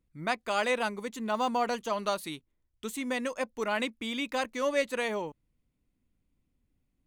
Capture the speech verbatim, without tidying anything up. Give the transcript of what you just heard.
ਮੈਂ ਕਾਲੇ ਰੰਗ ਵਿੱਚ ਨਵਾਂ ਮਾਡਲ ਚਾਹੁੰਦਾ ਸੀ। ਤੁਸੀਂ ਮੈਨੂੰ ਇਹ ਪੁਰਾਣੀ ਪੀਲੀ ਕਾਰ ਕਿਉਂ ਵੇਚ ਰਹੇ ਹੋ?